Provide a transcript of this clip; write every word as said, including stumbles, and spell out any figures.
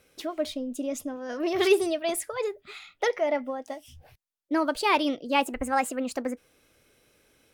Чего больше интересного в моей жизни не происходит, только работа. Ну, вообще, Арин, я тебя позвала сегодня, чтобы...